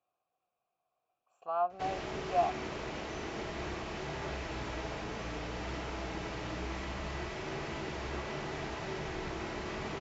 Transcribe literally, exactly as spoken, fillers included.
Славная тебя.